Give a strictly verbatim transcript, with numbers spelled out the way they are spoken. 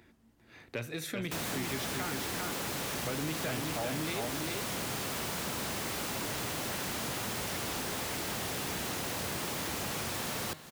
Das ist für das mich psychisch krank, weil du nicht deinen Traum lebst.